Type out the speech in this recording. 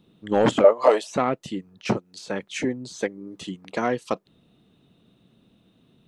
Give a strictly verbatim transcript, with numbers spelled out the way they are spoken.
我想去沙田秦石邨盛田街佛